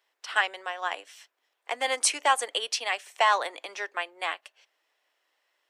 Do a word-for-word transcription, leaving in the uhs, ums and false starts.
time in my life. And then in two thousand eighteen, I fell and injured my neck.